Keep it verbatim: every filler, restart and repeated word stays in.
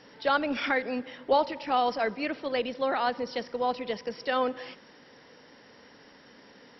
John McMartin, Walter Charles, our beautiful ladies, Laura Osnes, Jessica Walter, Jessica Stone,